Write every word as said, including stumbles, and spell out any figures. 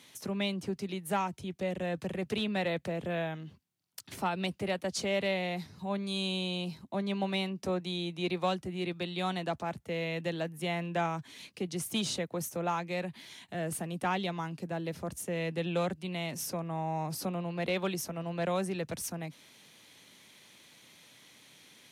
strumenti utilizzati per, per reprimere, per fa mettere a tacere ogni, ogni momento di, di rivolta e di ribellione da parte dell'azienda che gestisce questo lager eh, Sanitalia, ma anche dalle forze dell'ordine. Sono, sono numerevoli, sono numerosi le persone